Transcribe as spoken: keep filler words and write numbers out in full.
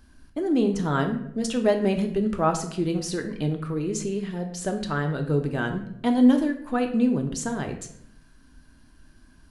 In the meantime, Mister Redmayne had been prosecuting certain inquiries he had some time ago begun, and another quite new one besides.